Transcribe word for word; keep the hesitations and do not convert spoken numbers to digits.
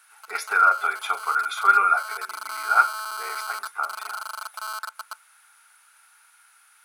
Este dato echó por el suelo la credibilidad de esta instancia.